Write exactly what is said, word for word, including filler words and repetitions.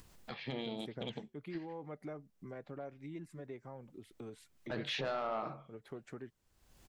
जब सिखा, हम्म। क्योंकि वो मतलब मैं थोड़ा रील्स में देखा हूँ उस, उस एक अच्छा। मतलब छो, छोटे